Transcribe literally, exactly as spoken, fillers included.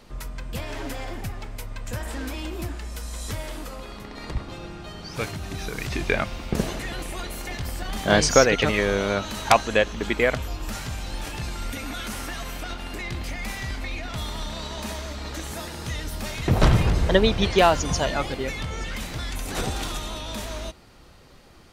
T seventy-two down. Uh, Scott, can you uh, help with that the B T R? Enemy P T Rs inside Arcadia.